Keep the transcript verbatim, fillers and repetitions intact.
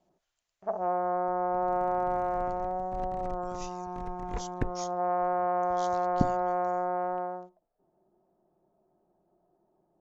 Афина, скучно, пустяки.